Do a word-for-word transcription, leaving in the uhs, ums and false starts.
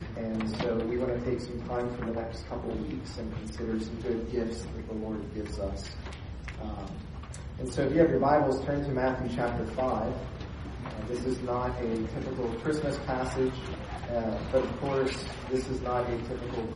And so we want to take some time for the next couple of weeks and consider some good gifts that the Lord gives us. Um, and so if you have your Bibles, turn to Matthew chapter five. Uh, this is not a typical Christmas passage, uh, but of course, this is not a typical